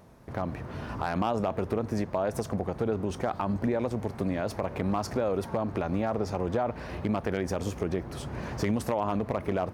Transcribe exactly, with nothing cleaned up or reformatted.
Cambio. Además, la apertura anticipada de estas convocatorias busca ampliar las oportunidades para que más creadores puedan planear, desarrollar y materializar sus proyectos. Seguimos trabajando para que el arte